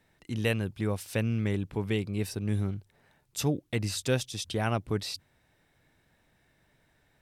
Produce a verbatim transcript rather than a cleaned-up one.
i landet bliver fanden malet på væggen efter nyheden. To af de største stjerner på et